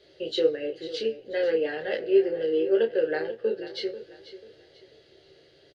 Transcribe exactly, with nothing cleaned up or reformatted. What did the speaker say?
I geometrici Narayana diede una regola per l'arco di